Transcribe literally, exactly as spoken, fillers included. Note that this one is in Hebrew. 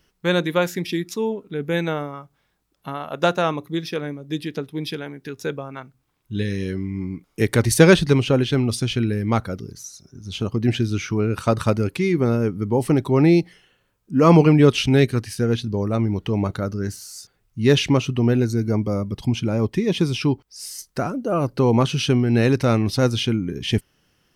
בין הדיווייסים שייצרו לבין הדאטה המקביל שלהם, הדיג'יטל טווין שלהם, אם תרצה בענן. לכרטיסי רשת למשל יש להם נושא של מאק אדרס, זה שאנחנו יודעים שזה איזשהו ערך חד חד ערכי, ובאופן עקרוני לא אמורים להיות שני כרטיסי רשת בעולם עם אותו מאק אדרס. יש משהו דומה לזה גם בתחום של ה-איי או טי, יש איזשהו סטנדרט או משהו שמנהל את הנושא הזה של